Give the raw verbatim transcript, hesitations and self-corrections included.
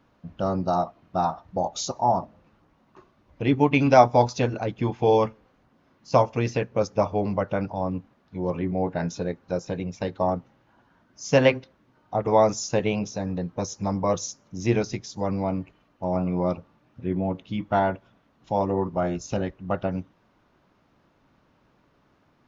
turn the back box on. Rebooting the Foxtel I Q four. Soft reset, press the home button on your remote and select the settings icon. Select advanced settings and then press numbers zero six one one on your remote keypad, followed by select button.